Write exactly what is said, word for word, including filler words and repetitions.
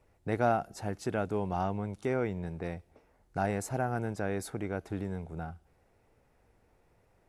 내가 잘지라도 마음은 깨어 있는데 나의 사랑하는 자의 소리가 들리는구나.